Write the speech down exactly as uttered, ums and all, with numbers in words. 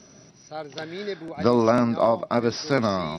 the land of Avicenna.